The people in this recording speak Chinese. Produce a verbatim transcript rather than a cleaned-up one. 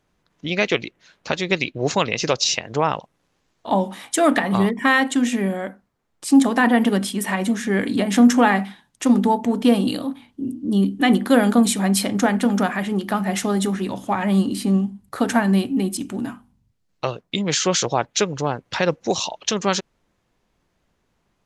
应该就联，它就跟联无缝联系到前传了哦，就是感觉啊。它就是星球大战这个题材，就是衍生出来这么多部电影。你那你个人更喜欢前传、正传，还是你刚才说的，就是有华人影星客串的那那几部呢？呃，因为说实话，正传拍的不好，正传是